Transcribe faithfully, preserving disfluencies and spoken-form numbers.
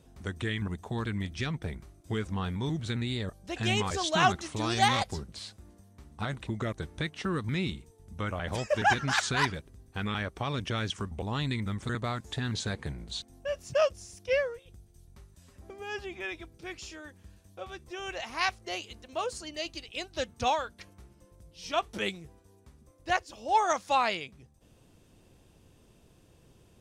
The game recorded me jumping, with my moves in the air, the and my stomach flying upwards. I D Q got that picture of me, but I hope they didn't save it, and I apologize for blinding them for about ten seconds. That sounds scary. Imagine getting a picture of a dude half naked, mostly naked in the dark, jumping. That's horrifying.